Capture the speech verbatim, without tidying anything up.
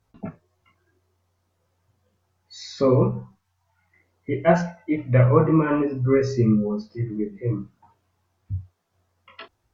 So, he asked if the old man's blessing was still with him.